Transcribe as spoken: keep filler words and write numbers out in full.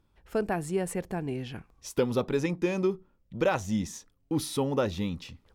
Fantasia sertaneja. Estamos apresentando Brasis, o som da gente.